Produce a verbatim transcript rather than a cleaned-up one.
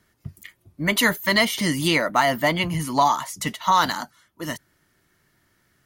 Minter finished his year by avenging his loss to Tana with a